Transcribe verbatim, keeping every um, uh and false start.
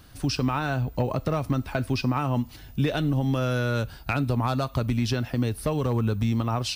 تحالفوش معاه او اطراف ما نتحالفوش معاهم لانهم عندهم علاقه بلجان حمايه الثوره ولا بما نعرفش